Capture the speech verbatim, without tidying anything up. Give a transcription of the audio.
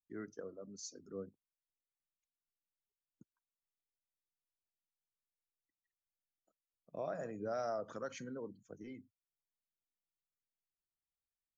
السكيورتي او الامن السيبراني. اه يعني ده ما اتخرجش منه غير دفعتين.